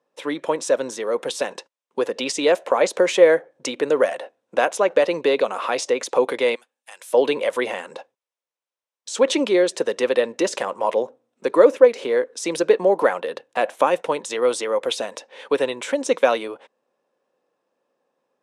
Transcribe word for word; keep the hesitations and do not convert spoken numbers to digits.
three point seven zero percent, with a D C F price per share deep in the red. That's like betting big on a high-stakes poker game and folding every hand. Switching gears to the dividend discount model, the growth rate here seems a bit more grounded at five point zero zero percent, with an intrinsic value